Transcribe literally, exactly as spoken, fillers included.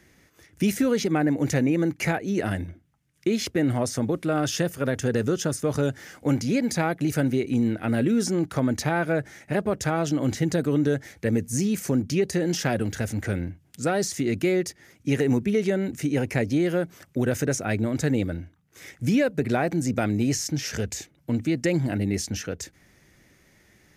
Wie führe ich in meinem Unternehmen K I ein? Ich bin Horst von Butler, Chefredakteur der Wirtschaftswoche, und jeden Tag liefern wir Ihnen Analysen, Kommentare, Reportagen und Hintergründe, damit Sie fundierte Entscheidungen treffen können. Sei es für Ihr Geld, Ihre Immobilien, für Ihre Karriere oder für das eigene Unternehmen. Wir begleiten Sie beim nächsten Schritt und wir denken an den nächsten Schritt.